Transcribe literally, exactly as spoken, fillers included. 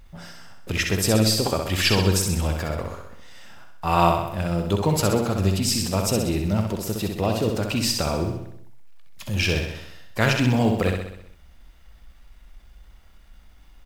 pri špecialistoch a pri všeobecných lekároch. A do konca roka dvetisícdvadsaťjeden v podstate platil taký stav, že každý mohol pre